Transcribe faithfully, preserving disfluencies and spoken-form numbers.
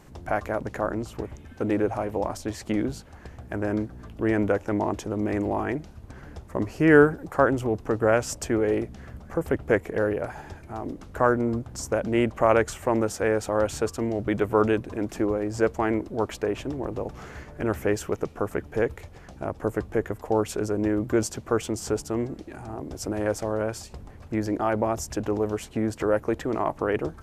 pack out the cartons with the needed high velocity S K Us, and then re-induct them onto the main line. From here, cartons will progress to a perfect pick area. Um, cartons that need products from this A S R S system will be diverted into a Zipline workstation where they'll interface with the perfect pick. Uh, perfect pick, of course, is a new goods-to-person system. Um, it's an A S R S using iBots to deliver S K Us directly to an operator.